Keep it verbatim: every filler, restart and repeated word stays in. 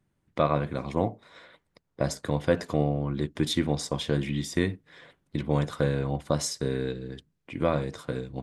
part avec l'argent. Parce qu'en fait, quand les petits vont sortir du lycée, ils vont être euh, en face, euh, tu vas être euh,